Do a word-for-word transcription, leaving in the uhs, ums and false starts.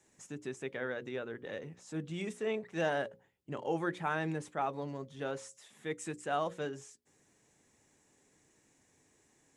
statistic I read the other day. So do you think that, you know, over time, this problem will just fix itself as